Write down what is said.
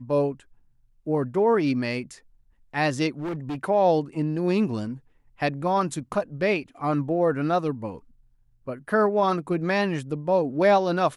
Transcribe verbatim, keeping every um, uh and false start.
boat, or dory mate, as it would be called in New England, had gone to cut bait on board another boat. But Kirwan could manage the boat well enough